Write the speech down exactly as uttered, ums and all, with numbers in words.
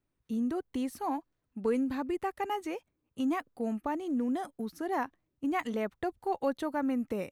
ᱤᱧ ᱫᱚ ᱛᱤᱥᱦᱚᱸ ᱵᱟᱹᱧ ᱵᱷᱟᱹᱵᱤᱛ ᱟᱠᱟᱱᱟ ᱡᱮ ᱤᱧᱟᱹᱜ ᱠᱳᱢᱯᱟᱱᱤ ᱱᱩᱱᱟᱹᱜ ᱩᱥᱟᱹᱨᱟ ᱤᱧᱟᱹᱜ ᱞᱮᱯᱴᱚᱯ ᱠᱚ ᱚᱪᱚᱜᱟ ᱢᱮᱱᱛᱮ !